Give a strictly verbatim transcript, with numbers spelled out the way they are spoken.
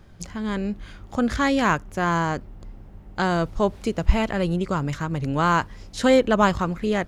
ถ้างั้นคนไข้อยากจะเอ่อพบจิตแพทย์อะไรงี้ดีกว่าไหมคะหมายถึงว่าช่วยระบายความเครียด